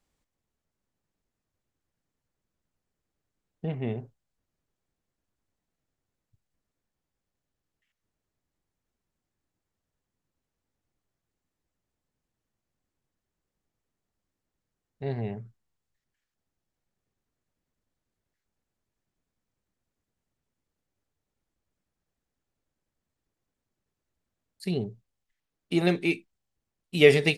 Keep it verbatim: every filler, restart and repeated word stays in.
Uhum. Uhum. Sim. E, lem- e, e a gente tem